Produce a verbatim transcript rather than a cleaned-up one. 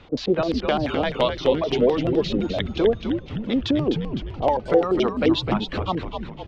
The seat on Sky High cost so much more than the seat next to it. Me too. Our fares are based on comfort.